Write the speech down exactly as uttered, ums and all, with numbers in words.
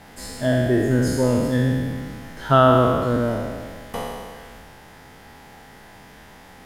and business born in Thavakara.